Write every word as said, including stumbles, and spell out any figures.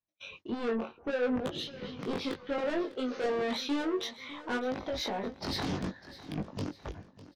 i en fons i s'exploren interrelacions amb altres arts.